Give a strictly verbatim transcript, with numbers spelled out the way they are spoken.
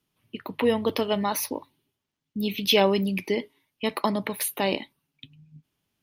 i kupują gotowe masło. Nie widziały nigdy, jak ono powstaje.